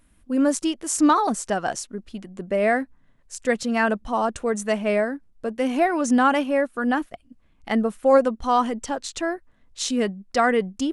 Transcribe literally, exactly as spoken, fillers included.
"We must eat the smallest of us," repeated the bear, stretching out a paw towards the hare. But the hare was not a hare for nothing, and before the paw had touched her, she had darted deep